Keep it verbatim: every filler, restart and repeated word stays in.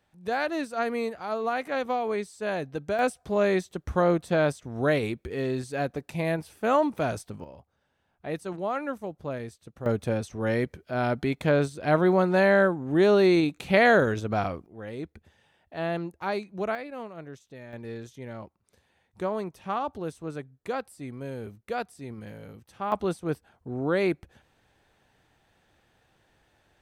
That is, I mean, I, like I've always said, the best place to protest rape is at the Cannes Film Festival. It's a wonderful place to protest rape uh, because everyone there really cares about rape. And I, what I don't understand is, you know, going topless was a gutsy move, gutsy move. Topless with rape